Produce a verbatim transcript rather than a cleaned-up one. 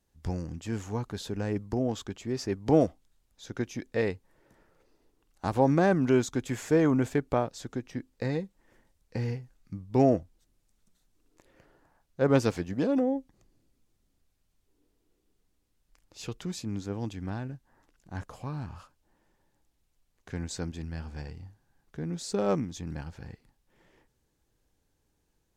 Bon, Dieu voit que cela est bon, ce que tu es, c'est bon, ce que tu es. Avant même de ce que tu fais ou ne fais pas, ce que tu es est bon. Eh bien, ça fait du bien, non? Surtout si nous avons du mal à croire que nous sommes une merveille, que nous sommes une merveille.